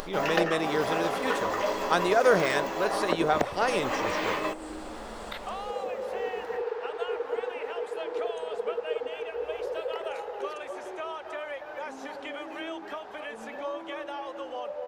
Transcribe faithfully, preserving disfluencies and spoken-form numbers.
you know, many, many years into the future. On the other hand, let's say you have high interest rates. Oh, it's in, and that really helps the cause, but they need at least another. Well, it's a start, Derek. That's just given real confidence to go and get that other one.